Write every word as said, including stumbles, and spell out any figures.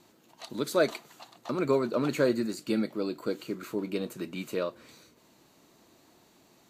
So it looks like I'm gonna go over. I'm gonna try to do this gimmick really quick here before we get into the detail.